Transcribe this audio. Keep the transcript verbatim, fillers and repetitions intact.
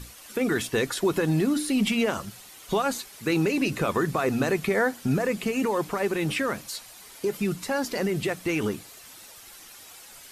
Fingersticks with a new C G M. Plus, they may be covered by Medicare, Medicaid, or private insurance if you test and inject daily.